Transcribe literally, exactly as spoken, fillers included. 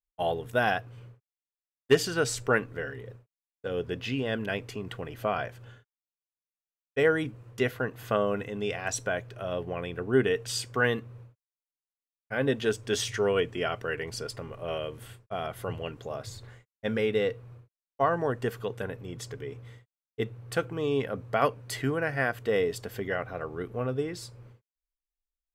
all of that. This is a Sprint variant, so the G M nineteen twenty-five. Very different phone in the aspect of wanting to root it. Sprint kind of just destroyed the operating system of uh, from OnePlus and made it far more difficult than it needs to be. It took me about two and a half days to figure out how to root one of these.